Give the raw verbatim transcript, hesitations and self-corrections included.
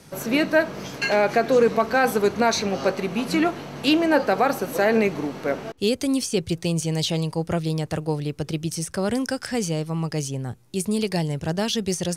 Цвета, который показывает нашему потребителю именно товар социальной группы. И это не все претензии начальника управления торговли и потребительского рынка к хозяевам магазина. Из нелегальной продажи без разрешения